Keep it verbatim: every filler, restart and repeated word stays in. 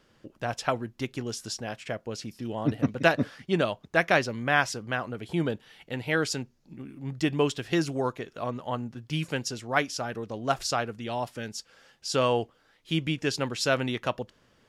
That's how ridiculous the snatch trap was he threw onto him. But that, you know, that guy's a massive mountain of a human. And Harrison did most of his work on, on the defense's right side or the left side of the offense. So he beat this number seventy a couple